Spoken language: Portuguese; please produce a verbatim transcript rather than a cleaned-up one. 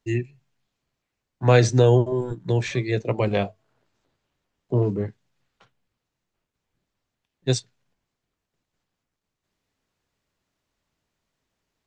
Teve, mas não, não cheguei a trabalhar com Uber. Yes.